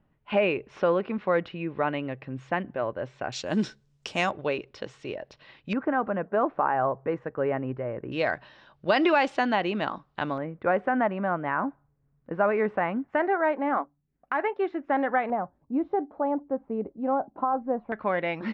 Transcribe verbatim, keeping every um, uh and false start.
Hey, so looking forward to you running a consent bill this session. Can't wait to see it. You can open a bill file basically any day of the year. When do I send that email, Emily? Do I send that email now? Is that what you're saying? Send it right now. I think you should send it right now. You should plant the seed. You know what? Pause this recording.